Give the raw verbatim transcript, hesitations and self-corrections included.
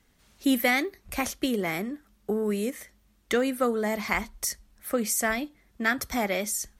Hufen, cell bilen, ŵydd, dwy fowler het, phwysau, nant perys,